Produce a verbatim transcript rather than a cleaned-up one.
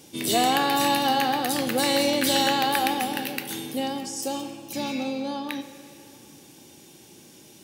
Love way love, now soft tremolo.